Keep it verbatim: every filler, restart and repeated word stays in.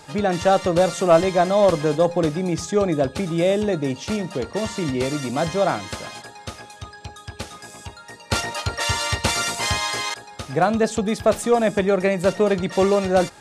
Bilanciato verso la Lega Nord dopo le dimissioni dal P D L dei cinque consiglieri di maggioranza. Grande soddisfazione per gli organizzatori di Pollone dal